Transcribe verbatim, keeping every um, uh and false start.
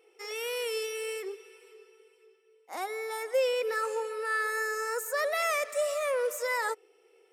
الذين هم عن صلاتهم ساهون